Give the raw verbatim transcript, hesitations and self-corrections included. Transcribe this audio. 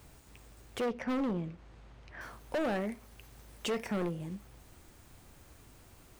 draconian, or draconian.